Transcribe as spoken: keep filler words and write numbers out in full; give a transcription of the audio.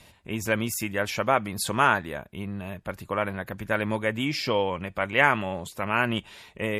islamisti di Al-Shabaab in Somalia, in particolare nella capitale Mogadiscio. Ne parliamo stamani eh,